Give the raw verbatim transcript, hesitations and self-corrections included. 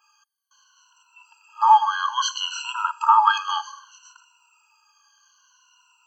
Новые русские фильмы про войну.